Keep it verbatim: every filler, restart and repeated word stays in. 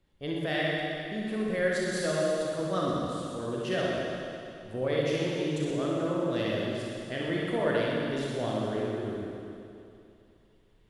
In fact, he compares himself to Columbus or Magellan, voyaging into unknown lands and recording his wandering route.